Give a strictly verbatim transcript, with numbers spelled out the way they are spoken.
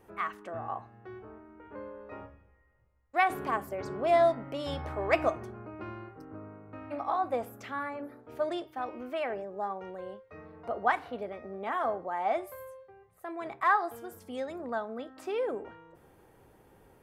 after all. Trespassers will be prickled. During all this time, Philippe felt very lonely, but what he didn't know was someone else was feeling lonely too.